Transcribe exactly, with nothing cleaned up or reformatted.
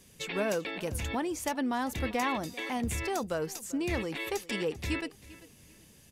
Rogue gets twenty-seven miles per gallon and still boasts nearly fifty-eight cubic